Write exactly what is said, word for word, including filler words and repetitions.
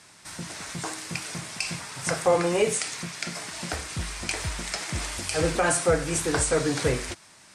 After four minutes, I will transfer this to the serving plate.